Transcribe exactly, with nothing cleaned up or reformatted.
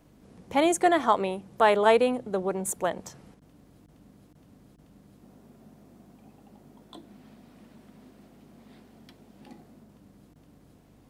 Penny's going to help me by lighting the wooden splint.